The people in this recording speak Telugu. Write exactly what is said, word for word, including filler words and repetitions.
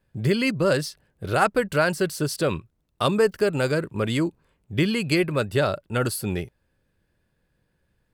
Delhi bus rapid transit system Ambedkar Nagar మరియు ఢిల్లీ గేట్ మధ్య నడుస్తుంది.